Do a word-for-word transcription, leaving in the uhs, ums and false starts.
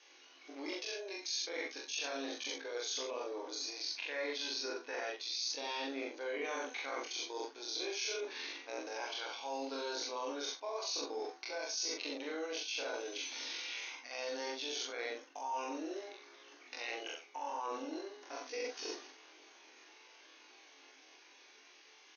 we didn't expect the challenge to go so long. There was these cages that they had to stand in very uncomfortable position, and they had to hold it as long as possible. Classic endurance challenge. And they just went on and on. I think that